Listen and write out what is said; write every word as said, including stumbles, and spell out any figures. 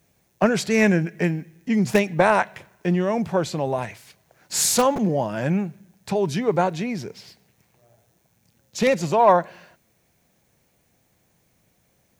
Understand, and, and you can think back in your own personal life. Someone told you about Jesus. Chances are,